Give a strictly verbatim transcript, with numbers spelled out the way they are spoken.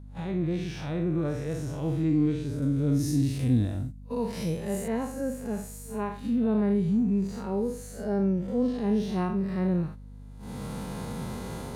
eigentlich ein, du als erstes auflegen möchtest, damit wir ein bisschen dich kennenlernen. Okay, als erstes, das sagt viel über meine Jugend aus. Ähm, und eine Scherben, keine Macht.